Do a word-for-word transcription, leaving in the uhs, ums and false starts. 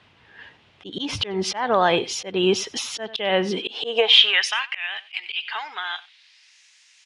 The eastern satellite cities such as Higashiosaka and Ikoma